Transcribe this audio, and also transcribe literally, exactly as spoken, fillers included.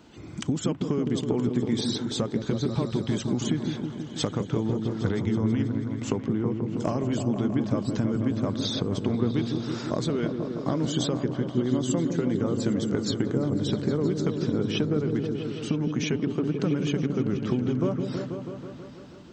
უსაფრთხოების პოლიტიკის საკითხებზე ფართო დისკურსით საქართველოს რეგიონი, მსოფლიო არ ვიზღუდებით ამ თემებით, ამ სტუმრებით. ასევე ანონსის სახით ვიტყვი იმას, რომ ჩვენი გადაცემის სპეციფიკა ისეთია, რომ ვიწყებთ შედარებით მსუბუქი შეკითხვებით და მე შეკითხვები რთულდება.